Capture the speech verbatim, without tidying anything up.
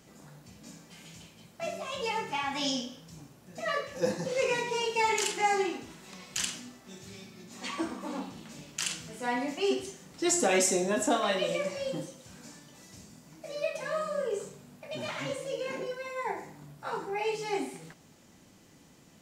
What's on your belly? Look, look at cake on his belly. What's on your feet? Just icing, that's all I need. Look at your feet. Look at your toes. Look at the icing everywhere. Oh, gracious.